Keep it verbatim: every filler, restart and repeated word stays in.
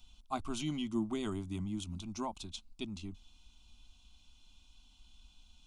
I presume you grew weary of the amusement and dropped it, didn't you?